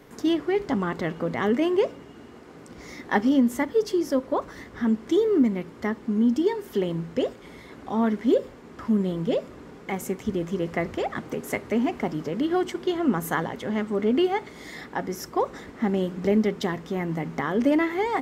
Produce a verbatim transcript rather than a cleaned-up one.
किए हुए टमाटर को डाल देंगे। अभी इन सभी चीज़ों को हम तीन मिनट तक मीडियम फ्लेम पे और भी भूनेंगे, ऐसे धीरे धीरे करके। आप देख सकते हैं करी रेडी हो चुकी है, मसाला जो है वो रेडी है। अब इसको हमें एक ब्लेंडर जार के अंदर डाल देना है।